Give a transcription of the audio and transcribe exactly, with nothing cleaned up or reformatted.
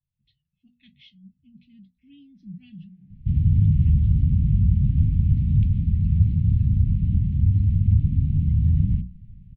for action include Green's gradual